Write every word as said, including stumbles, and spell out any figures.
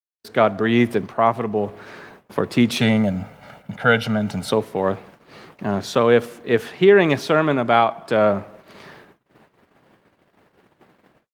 God-breathed and profitable for teaching and encouragement and so forth. Uh, so if if hearing a sermon about uh,